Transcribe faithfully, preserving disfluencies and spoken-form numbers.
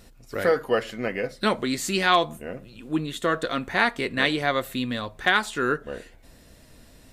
That's right. a fair question, I guess. No, but you see how yeah. when you start to unpack it, now you have a female pastor. Right.